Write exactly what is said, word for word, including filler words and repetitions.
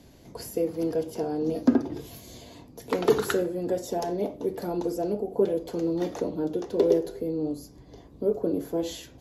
gusevinga cyane tugende gusevinga cyane bikambuza no gukorera utuntu nk'utu nka dutoya twinuza muri kunifasha